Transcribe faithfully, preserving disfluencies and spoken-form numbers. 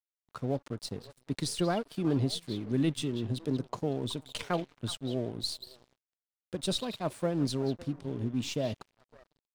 cooperative, because throughout human history, religion has been the cause of countless wars. But just like our friends are all people who we share